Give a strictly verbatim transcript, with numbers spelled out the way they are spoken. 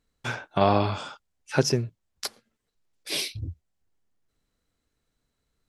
아, 사진.